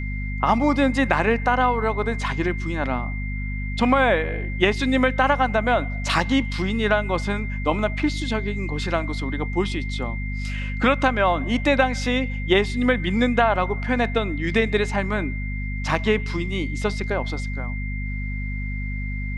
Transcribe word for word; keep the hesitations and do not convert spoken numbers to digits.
아무든지 나를 따라오려거든 자기를 부인하라. 정말 예수님을 따라간다면 자기 부인이라는 것은 너무나 필수적인 것이라는 것을 우리가 볼 수 있죠. 그렇다면 이때 당시 예수님을 믿는다라고 표현했던 유대인들의 삶은 자기의 부인이 있었을까요? 없었을까요?